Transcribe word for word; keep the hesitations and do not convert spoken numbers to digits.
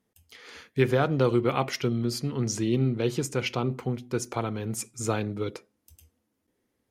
Wir werden darüber abstimmen müssen und sehen, welches der Standpunkt des Parlaments sein wird.